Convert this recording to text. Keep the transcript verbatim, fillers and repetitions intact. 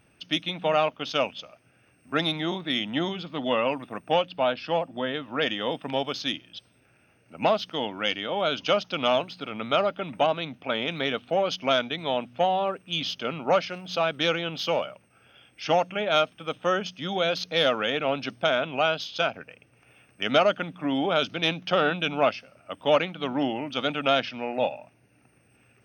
Speaking for Alka-Seltzer, bringing you the news of the world with reports by shortwave radio from overseas. The Moscow radio has just announced that an American bombing plane made a forced landing on far eastern Russian Siberian soil, shortly after the first U S air raid on Japan last Saturday. The American crew has been interned in Russia, according to the rules of international law.